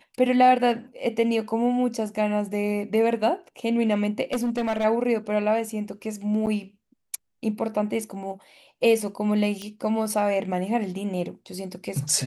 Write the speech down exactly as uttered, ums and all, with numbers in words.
Pero la verdad he tenido como muchas ganas de, de verdad, genuinamente, es un tema reaburrido, pero a la vez siento que es muy importante, es como eso, como le dije, como saber manejar el dinero. Yo siento que es